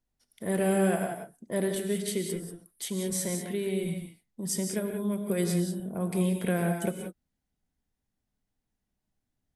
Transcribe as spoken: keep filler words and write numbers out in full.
Era, era divertido. Tinha sempre, sempre alguma coisa, alguém para